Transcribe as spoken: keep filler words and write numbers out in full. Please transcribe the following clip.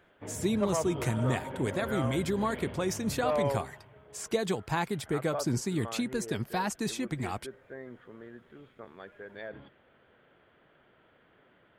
Seamlessly connect with every major marketplace and shopping cart. Schedule package pickups and see your cheapest and fastest shipping option. Good thing for me to do something like that.